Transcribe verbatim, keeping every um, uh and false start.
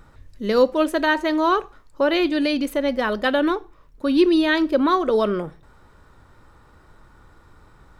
Léopold Sédar Senghor horejo leydi Sénégal gadano ko yimiyanke mawɗo wonno